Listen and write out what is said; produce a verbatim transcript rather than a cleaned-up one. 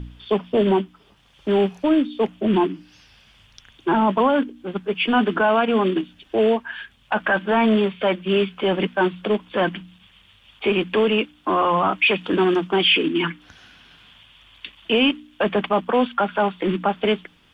Сухумом и Уфой с Сухумом была заключена договоренность о оказании содействия в реконструкции территорий э, общественного назначения. И этот вопрос касался непосредственно